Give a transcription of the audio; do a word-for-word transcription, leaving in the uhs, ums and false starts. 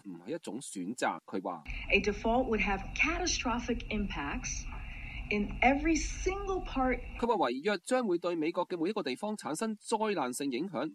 唔係一種選擇。佢話 A default would have catastrophic impacts in every single part。佢話違約將會對美國嘅每一個地方產生災難性影響。